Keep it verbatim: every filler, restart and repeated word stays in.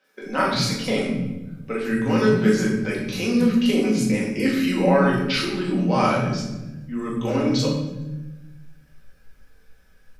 Not just a king, but if you're going to visit the King of Kings, and if you are truly wise, you are going to